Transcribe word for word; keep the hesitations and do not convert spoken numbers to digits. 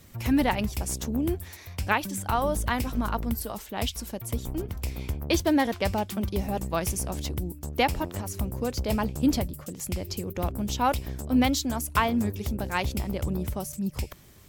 Können wir da eigentlich was tun? Reicht es aus, einfach mal ab und zu auf Fleisch zu verzichten? Ich bin Merit Gebhardt und ihr hört Voices of T U, der Podcast von Kurt, der mal hinter die Kulissen der T U Dortmund schaut und Menschen aus allen möglichen Bereichen an der Uni vors Mikro.